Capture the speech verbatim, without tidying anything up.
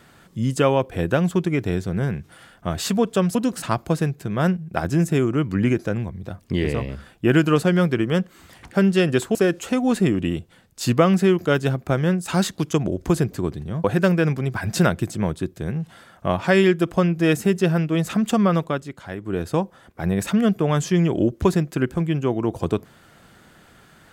이자와 배당 소득에 대해서는 십오 점 소득 사 퍼센트만 낮은 세율을 물리겠다는 겁니다. 그래서 예. 예를 들어 설명드리면 현재 이제 소득세 최고 세율이 지방 세율까지 합하면 사십구 점 오 퍼센트거든요. 해당되는 분이 많지는 않겠지만 어쨌든 하이힐드 펀드의 세제 한도인 삼천만 원까지 가입을 해서 만약에 삼 년 동안 수익률 오 퍼센트를 평균적으로 거뒀